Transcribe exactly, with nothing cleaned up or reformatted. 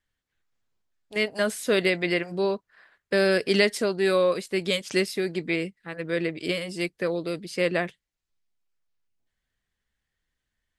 Ne, nasıl söyleyebilirim? Bu e, ilaç alıyor, işte gençleşiyor gibi. Hani böyle bir enjekte oluyor bir şeyler.